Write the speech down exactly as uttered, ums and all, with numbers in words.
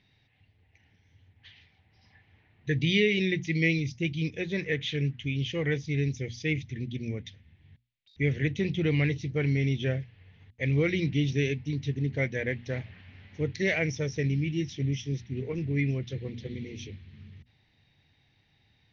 The D A in Letsimeng is taking urgent action to ensure residents have safe drinking water. We have written to the municipal manager and will engage the acting technical director for clear answers and immediate solutions to the ongoing water contamination.